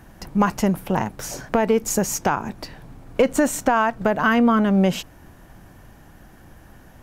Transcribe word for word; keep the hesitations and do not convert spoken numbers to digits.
mutton flaps, but it's a start. It's a start, but I'm on a mission.